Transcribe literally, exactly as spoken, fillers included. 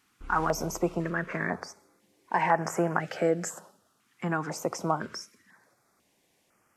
I wasn't speaking to my parents. I hadn't seen my kids in over six months.